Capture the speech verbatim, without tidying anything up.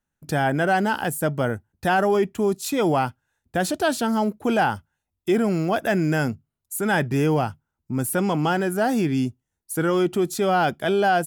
ta na ranar Asabar ta rawaito cewa tashe-tashen hankula irin waɗannan suna da yawa, musamman ma na zahiri. Sun rawaito cewa aƙalla